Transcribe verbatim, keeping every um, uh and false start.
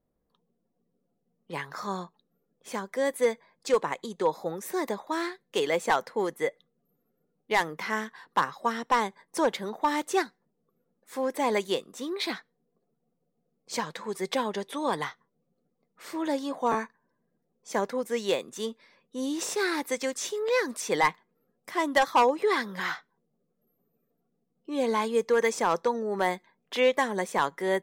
然后小鸽子就把一朵红色的花给了小兔子，让它把花瓣做成花酱，敷在了眼睛上。小兔子照着做了，敷了一会儿，小兔子眼睛一下子就清亮起来，看得好远啊。越来越多的小动物们知道了小鸽